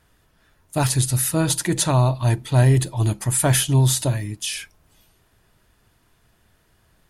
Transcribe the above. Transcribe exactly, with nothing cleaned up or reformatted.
That is the first guitar I played on a professional stage.